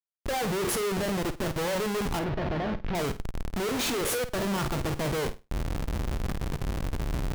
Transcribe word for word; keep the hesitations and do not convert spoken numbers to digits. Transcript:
கோட்சேயுடன் நடித்த பாரியின் அடுத்த படம் ஹல் மொரிஷியஸில் படமாக்கப்பட்டது.